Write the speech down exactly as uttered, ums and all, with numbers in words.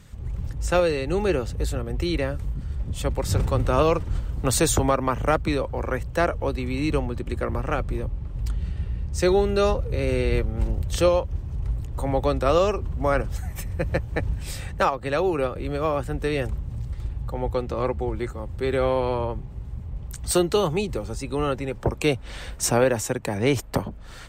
¿Sabe de números? Es una mentira. Yo, por ser contador, no sé sumar más rápido o restar o dividir o multiplicar más rápido. Segundo, eh, yo como contador, bueno, no, que laburo y me va bastante bien como contador público, pero son todos mitos, así que uno no tiene por qué saber acerca de esto.